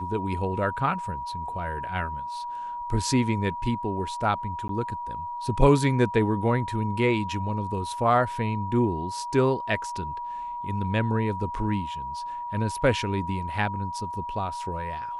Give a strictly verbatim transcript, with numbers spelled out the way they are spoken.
that we hold our conference?" inquired Aramis, perceiving that people were stopping to look at them, supposing that they were going to engage in one of those far-famed duels still extant in the memory of the Parisians, and especially the inhabitants of the Place Royale.